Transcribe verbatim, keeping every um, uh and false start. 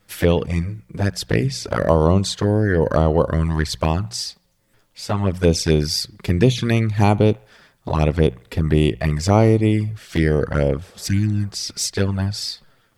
fill in that space, our own story or our own response. Some of this is conditioning, habit. A lot of it can be anxiety, fear of silence, stillness.